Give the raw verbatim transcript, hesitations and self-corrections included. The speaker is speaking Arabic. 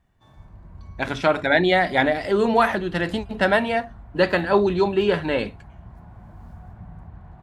اخر شهر تمانية، يعني يوم واحد وتلاتين تمانية ده كان اول يوم ليا هناك.